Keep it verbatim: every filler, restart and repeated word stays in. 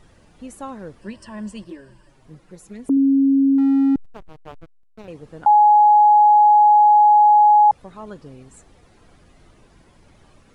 He saw her three times a year, from Christmas Day with an for holidays.